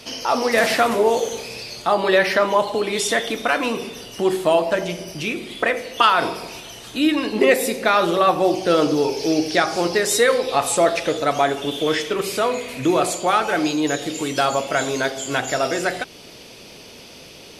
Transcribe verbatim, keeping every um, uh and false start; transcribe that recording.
A mulher chamou, a mulher chamou a polícia aqui para mim, por falta de, de preparo. E nesse caso lá, voltando o que aconteceu, a sorte que eu trabalho com construção, duas quadras, a menina que cuidava para mim na, naquela vez, a